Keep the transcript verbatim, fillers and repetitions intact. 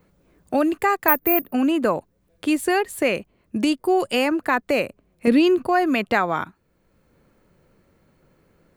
ᱚᱱᱠᱟ ᱠᱟᱛᱮᱫ ᱩᱱᱤ ᱫᱚ ᱠᱤᱥᱟᱹᱬ ᱥᱮ ᱫᱤᱠᱩ ᱮᱢ ᱠᱟᱛᱮ ᱨᱤᱱ ᱠᱚᱭ ᱢᱮᱴᱟᱣᱟ ᱾